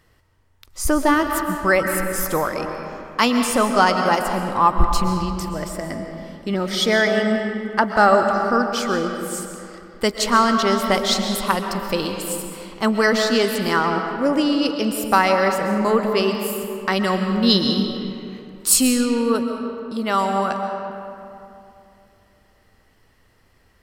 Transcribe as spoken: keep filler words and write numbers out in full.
So that's Britt's story. I'm so glad you guys had an opportunity to listen. You know, sharing about her truths, the challenges that she has had to face, and where she is now really inspires and motivates, I know, me to, you know,